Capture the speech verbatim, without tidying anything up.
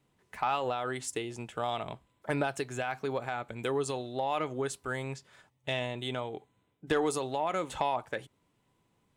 Kyle Lowry stays in Toronto. And that's exactly what happened. There was a lot of whisperings and, you know, there was a lot of talk that